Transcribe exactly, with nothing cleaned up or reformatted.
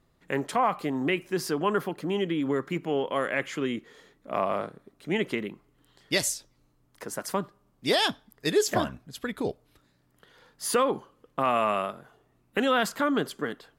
and talk and make this a wonderful community where people are actually uh, communicating. Yes. Because that's fun. Yeah, it is fun. Yeah. It's pretty cool. So, uh, any last comments, Brent?